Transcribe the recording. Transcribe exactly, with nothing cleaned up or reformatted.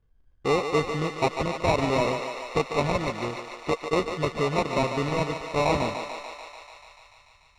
ਉਹ ਉਸ ਨੂੰ ਆਪਣੇ ਘਰ ਲਿਆਏ ਤੇ ਕਹਿਣ ਲੱਗੇ ਕਿ ਇਸ ਮਸੀਹਰ ਦਾ ਦੁਨੀਆ ਵਿੱਚ ਕੌਣ ਹੈ।